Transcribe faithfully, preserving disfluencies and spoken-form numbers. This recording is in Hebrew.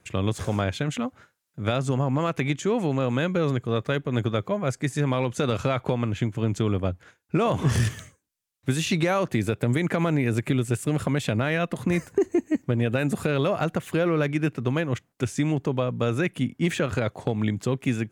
שלו, אני לא זוכר מה השם שלו, ואז הוא אמר, מה, מה, תגיד שוב? הוא אומר, members נקודה טרייפוד נקודה קום, ואז קיסיס אמר לו, בסדר, אחרי הקום אנשים כבר ימצאו לבד. לא. וזה שיגע אותי, זה, אתה מבין כמה אני, זה כאילו, זה עשרים וחמש שנה היה התוכנית, ואני עדיין זוכר, לא, אל תפריע לו להגיד את הדומיין, או תשימו אותו בזה, כי אי אפשר אחרי הקום למצוא, כי זה